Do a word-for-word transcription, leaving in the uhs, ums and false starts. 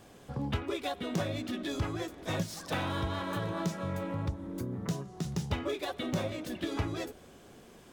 We got the way to do it this time. We got the way to do it.